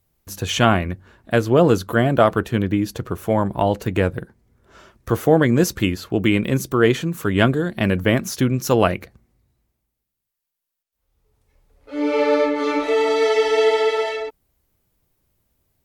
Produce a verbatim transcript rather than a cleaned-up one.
to shine, as well as grand opportunities to perform all together. Performing this piece will be an inspiration for younger and advanced students alike.